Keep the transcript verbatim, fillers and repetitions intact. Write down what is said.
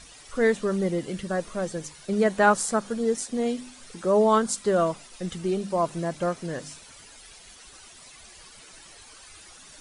Prayers were emitted into thy presence, and yet thou sufferedst me to go on still, and to be involved in that darkness.